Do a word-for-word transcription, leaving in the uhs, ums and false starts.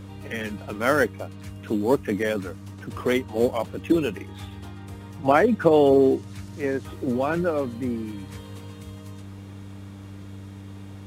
and America to work together to create more opportunities. Michael is one of the